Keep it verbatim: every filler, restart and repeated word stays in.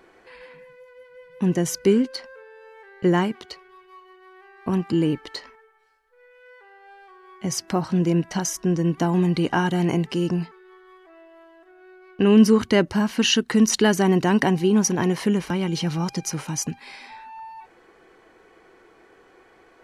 Und das Bild bleibt und lebt. Es pochen dem tastenden Daumen die Adern entgegen. Nun sucht der paphische Künstler seinen Dank an Venus in eine Fülle feierlicher Worte zu fassen.